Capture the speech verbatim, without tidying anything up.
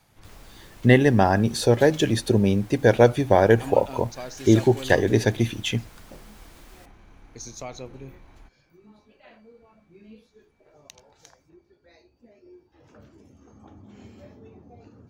Nelle mani sorregge gli strumenti per ravvivare il fuoco e il cucchiaio dei sacrifici.